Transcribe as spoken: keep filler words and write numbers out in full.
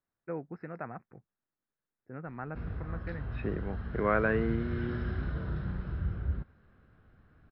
Lo Goku se nota más, po. Se notan más las transformaciones. Sí, po, igual ahí